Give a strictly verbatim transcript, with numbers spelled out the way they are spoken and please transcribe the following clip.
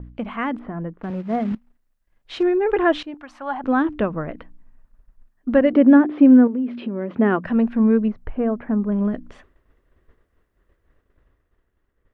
It had sounded funny then. She remembered how she and Priscilla had laughed over it. But it did not seem the least humorous now, coming from Ruby's pale, trembling lips.